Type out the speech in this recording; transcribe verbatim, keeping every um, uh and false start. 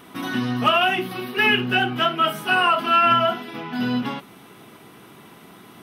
Vai sofrer tanta maçada